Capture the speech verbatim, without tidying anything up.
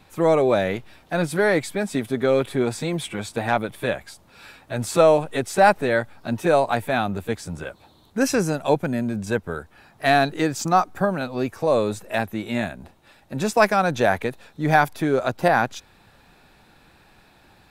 throw it away, and it's very expensive to go to a seamstress to have it fixed. And so it sat there until I found the Fix and Zip. This is an open-ended zipper, and it's not permanently closed at the end. And just like on a jacket, you have to attach